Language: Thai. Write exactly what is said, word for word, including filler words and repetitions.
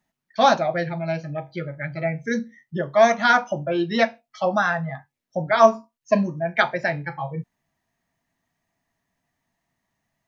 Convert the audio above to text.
เขาอาจจะเอาไปทำอะไรสำหรับเกี่ยวกับการแสดงซึ่งเดี๋ยวก็ถ้าผมไปเรียกเขามาเนี่ยผมก็เอาสมุดนั้นกลับไปใส่ในกระเป๋าเป็น